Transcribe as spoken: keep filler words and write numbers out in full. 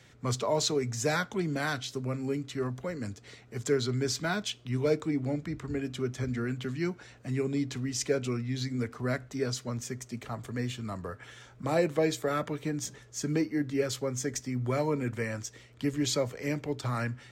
must also exactly match the one linked to your appointment. If there's a mismatch, you likely won't be permitted to attend your interview, and you'll need to reschedule using the correct D S one sixty confirmation number. My advice for applicants, submit your D S one sixty well in advance, give yourself ample time,